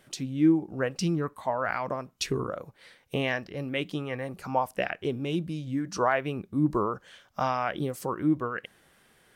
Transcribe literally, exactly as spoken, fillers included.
to you renting your car out on Turo and, and making an income off that. It may be you driving Uber, uh, you know, for Uber.